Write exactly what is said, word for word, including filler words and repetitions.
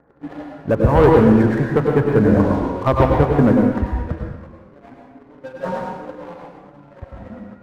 La parole est à Monsieur Christophe Castaner, rapporteur thématique.